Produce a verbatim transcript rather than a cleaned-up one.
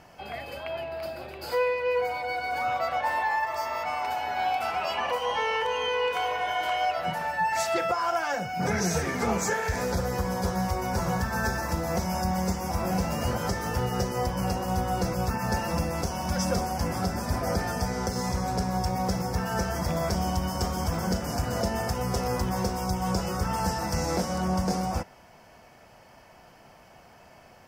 Štěpáne! Drží koči!